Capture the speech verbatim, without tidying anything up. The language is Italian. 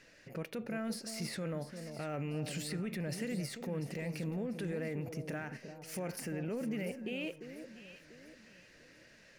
Port-au-Prince si sono um, susseguiti una serie di scontri anche molto violenti tra forze dell'ordine e